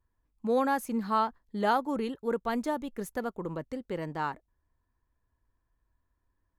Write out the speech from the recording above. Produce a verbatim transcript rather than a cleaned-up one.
மோனா சின்ஹா லாகூரில் ஒரு பஞ்சாபி கிறிஸ்தவ குடும்பத்தில் பிறந்தார்.